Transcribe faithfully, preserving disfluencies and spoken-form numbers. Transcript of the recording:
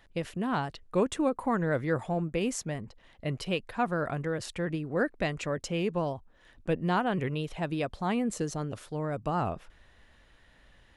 If not, go to a corner of your home basement and take cover under a sturdy workbench or table, but not underneath heavy appliances on the floor above.